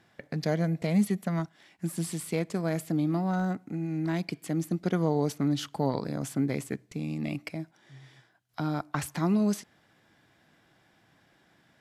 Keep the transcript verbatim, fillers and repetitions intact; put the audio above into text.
Jordan tenisicama. Ja sam se sjetila, ja sam imala Nike-ce, mislim prvo u osnovnoj školi, osamdeset i neke. A, a stalno